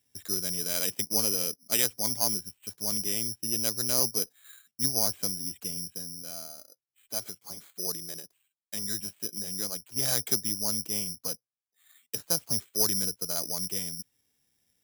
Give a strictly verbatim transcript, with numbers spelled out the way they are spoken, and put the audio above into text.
disagree with any of that. I think one of the, I guess one problem is it's just one game, so you never know, but you watch some of these games and uh, Steph is playing forty minutes, and you're just sitting there and you're like, yeah, it could be one game, but if Steph's playing forty minutes of that one game,